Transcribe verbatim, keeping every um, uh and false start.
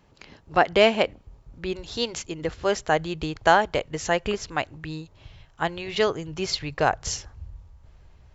but there had been hints in the first study data that the cyclists might be unusual in these regards